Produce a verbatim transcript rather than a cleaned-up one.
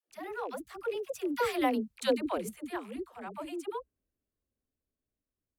ବିଚାରର ଅବସ୍ଥାକୁ ନେଇକି ଚିନ୍ତା ହେଲାଣି। ଯଦି ପରିସ୍ଥିତି ଆହୁରି ଖରାପ ହେଇଯିବ